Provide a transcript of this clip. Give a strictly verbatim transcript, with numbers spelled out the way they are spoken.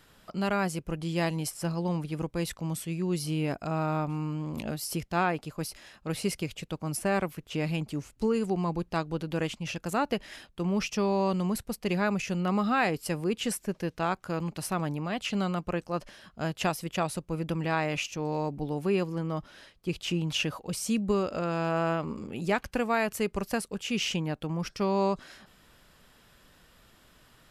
наразі про діяльність загалом в Європейському Союзі всіх та якихось російських чи то консерв, чи агентів впливу, мабуть, так буде доречніше казати, тому що ну, ми спостерігаємо, що намагаються вичистити, так, ну, та сама Німеччина, наприклад, час від часу повідомляє, що було виявлено тих чи інших осіб. Як триває цей процес очищення? Тому що